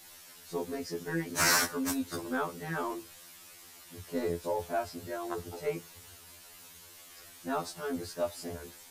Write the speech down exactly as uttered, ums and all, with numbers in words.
So it makes it very easy for me to mount down. Okay, it's all passing down with the tape. Now it's time to scuff sand.